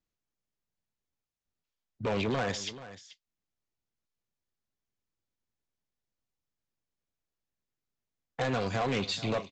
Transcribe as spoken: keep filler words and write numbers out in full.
Bom demais. É, não, realmente, não dá